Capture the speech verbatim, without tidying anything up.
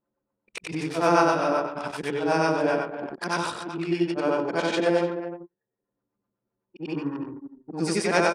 גבעה אפלה והכל כך גליל והכל כך שלם עם מוזיקה